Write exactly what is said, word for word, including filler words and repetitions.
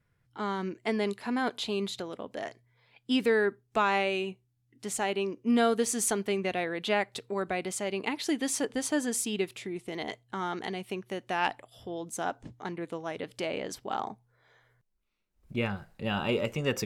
Um, and then Come Out changed a little bit, either by deciding, no, this is something that I reject, or by deciding, actually, this this has a seed of truth in it. Um, and I think that that holds up under the light of day as well. Yeah, yeah, I, I think that's